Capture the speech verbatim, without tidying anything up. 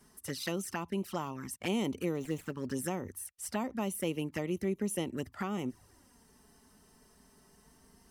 to show-stopping flowers and irresistible desserts. Start by saving thirty-three percent with Prime